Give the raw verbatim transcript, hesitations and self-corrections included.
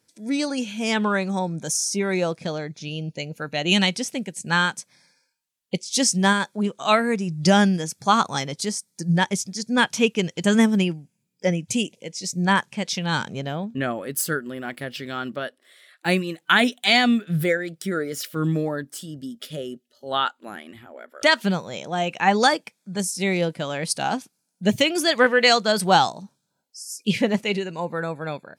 really hammering home the serial killer gene thing for Betty. And I just think it's not, it's just not, we've already done this plot line. It's just not, it's just not taken, it doesn't have any, any teeth. It's just not catching on, you know? No, it's certainly not catching on. But I mean, I am very curious for more T B K plot line, however. Definitely. Like, I like the serial killer stuff. The things that Riverdale does well, even if they do them over and over and over.